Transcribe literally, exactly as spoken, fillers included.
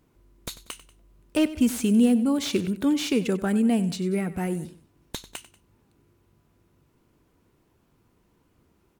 A P C ní ẹgbẹ́ òṣèlú tó ń ṣèjọba ní Nàìjíríà báyìí.